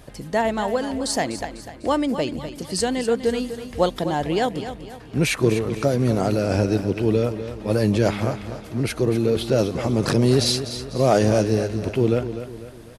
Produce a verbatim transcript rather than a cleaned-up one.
الداعمة والمساندة، ومن بينها التلفزيون الأردني والقناة الرياضية. نشكر القائمين على هذه البطولة وعلى إنجاحها، ونشكر الأستاذ محمد خميس راعي هذه البطولة